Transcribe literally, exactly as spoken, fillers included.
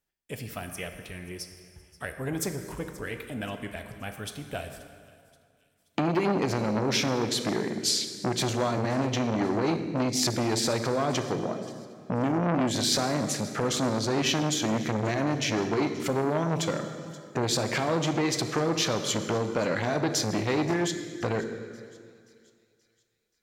if he finds the opportunities. All right, we're going to take a quick break, and then I'll be back with my first deep dive. Eating is an emotional experience, which is why managing your weight needs to be a psychological one. Noom uses science and personalization so you can manage your weight for the long term. Their psychology-based approach helps you build better habits and behaviors that are